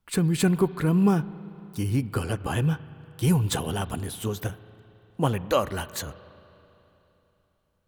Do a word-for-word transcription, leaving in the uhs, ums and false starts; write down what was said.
सब्मिसनको क्रममा केही गलत भएमा के हुन्छ होला भन्ने सोच्दा मलाई डर लाग्छ।